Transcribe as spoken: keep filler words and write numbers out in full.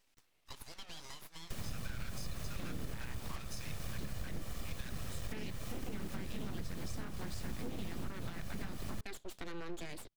Perjantai-illalliselle saapuessaan Emilia Lorelai ajautuvat keskustelemaan Jace